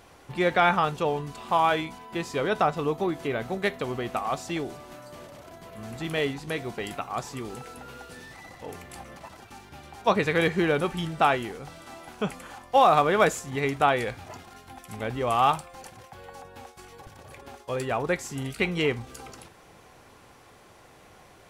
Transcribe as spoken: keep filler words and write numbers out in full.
嘅界限狀態嘅時候，一旦受到高熱技能攻擊，就會被打消。唔知咩意思？咩叫被打消？好。不過其實佢哋血量都偏低嘅。可能係咪因為士氣低啊？唔緊要啊！我哋有的是經驗。